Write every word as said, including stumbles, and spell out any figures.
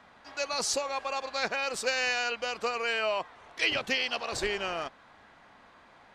De la soga para protegerse. Alberto Río. Guillotina para Cina.